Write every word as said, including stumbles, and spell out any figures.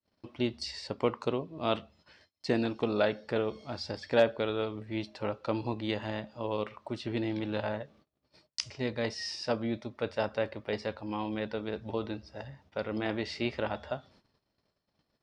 Please support करो और channel को लाइक करो और सब्सक्राइब कर दो। व्यूज थोड़ा कम हो गया है और कुछ भी नहीं मिल रहा है, इसलिए गाइस सब यूट्यूब पर चाहता है कि पैसा कमाओ। मैं तो बहुत दिन से है, पर मैं अभी सीख रहा था।